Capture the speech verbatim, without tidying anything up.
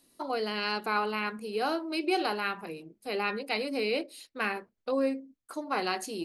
Xong rồi là vào làm thì á, mới biết là làm phải phải làm những cái như thế. Mà ôi, không phải là chỉ